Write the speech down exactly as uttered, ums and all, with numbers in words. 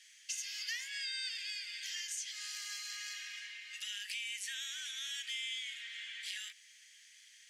बगी जाने